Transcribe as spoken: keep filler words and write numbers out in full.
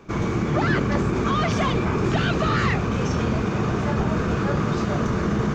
Run, Ocean! Jumper!